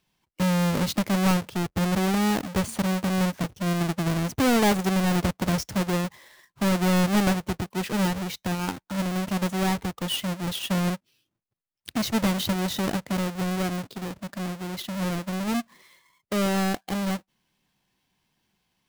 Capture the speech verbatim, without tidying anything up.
és nekem van képem róla, de szerintem nem feltétlenül mindig ugyanaz. Például az, hogy én említetted azt, hogy, hogy nem az a tipikus anarchista, hanem inkább az a játékosság, és, és vidámság, és akár egy ilyen gyermekkilőknek a megélése, ha jól gondolom. Ennek